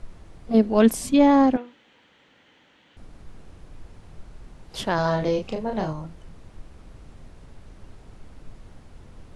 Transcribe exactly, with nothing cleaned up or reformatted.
Le bolsearon. Chale, qué mala onda.